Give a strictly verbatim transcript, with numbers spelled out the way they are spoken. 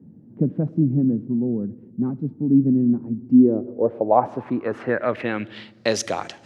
Confessing him as Lord, not just believing in an idea or philosophy of him as God.